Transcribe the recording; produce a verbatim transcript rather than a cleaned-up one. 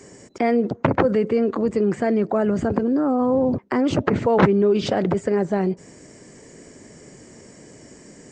And people, they think ukuthi ngisanekwalo or something. No, angisho before we know each other besingazani.